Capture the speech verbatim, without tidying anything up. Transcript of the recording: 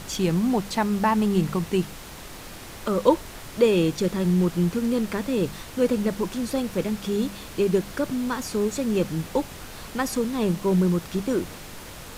chiếm một trăm ba mươi nghìn công ty. Ở Úc, để trở thành một thương nhân cá thể, người thành lập hộ kinh doanh phải đăng ký để được cấp mã số doanh nghiệp Úc. Mã số này gồm mười một ký tự.